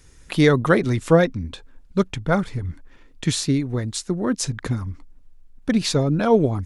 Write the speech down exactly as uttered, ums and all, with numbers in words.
Keo, greatly frightened, looked about him to see whence the words had come, but he saw no one.